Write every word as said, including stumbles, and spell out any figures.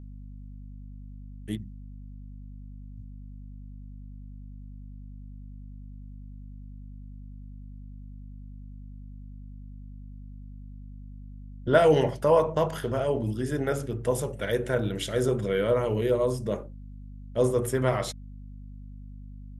أيوة. لا، ومحتوى الطبخ بقى، وبتغيظ الناس بالطاسة بتاعتها اللي مش عايزة تغيرها، وهي قاصدة قاصدة تسيبها عشان